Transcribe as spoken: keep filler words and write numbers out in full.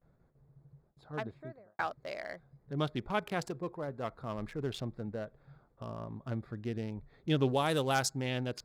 It's hard I'm to sure think. They're out there. There must be podcast at book riot dot com. I'm sure there's something that um, I'm forgetting. You know, the Why the Last Man, that's